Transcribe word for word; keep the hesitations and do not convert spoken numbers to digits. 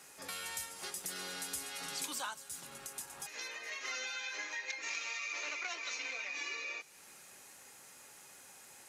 Scusate. Sono pronto, signore.